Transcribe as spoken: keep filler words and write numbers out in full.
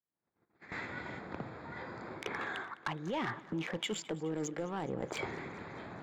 А я не хочу с тобой разговаривать.